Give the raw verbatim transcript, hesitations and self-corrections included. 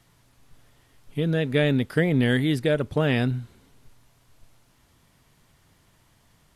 He and that guy in the crane there, he's got a plan.